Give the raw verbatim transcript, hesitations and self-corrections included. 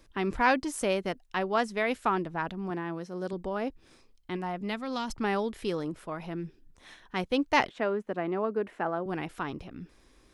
I'm proud to say that I was very fond of Adam when I was a little boy, and I have never lost my old feeling for him. I think that shows that I know a good fellow when I find him.